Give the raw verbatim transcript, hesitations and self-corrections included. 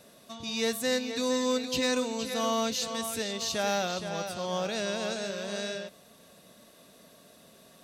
یه زندون که روزاش مثل شب ها تاره،